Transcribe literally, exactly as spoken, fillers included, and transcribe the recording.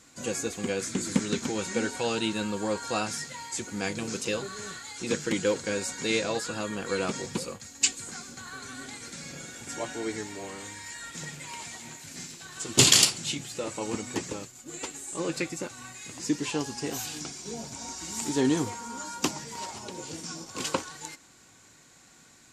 Just this one, guys. This is really cool. It's better quality than the World Class Super Magnum with tail. These are pretty dope, guys. They also have them at Red Apple, so let's walk over here more. Some cheap stuff I wouldn't pick up. Oh, look, check these out. Super shells with tail. These are new.